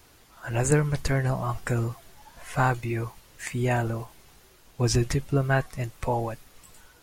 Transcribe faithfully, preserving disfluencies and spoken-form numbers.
Another maternal uncle, Fabio Fiallo, was a diplomat and poet.